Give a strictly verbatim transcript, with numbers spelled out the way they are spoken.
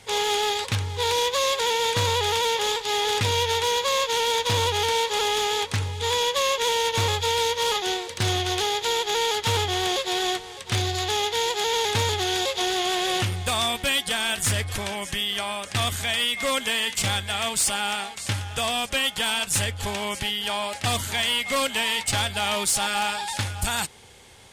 دا بگرز کوبیات آخی گل کلوسر دا بگرز کوبیات آخی گل کلوسر